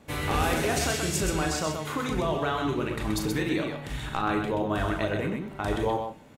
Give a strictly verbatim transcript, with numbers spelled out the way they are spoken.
I guess I consider myself pretty well-rounded when it comes to video. I do all my own editing. I do all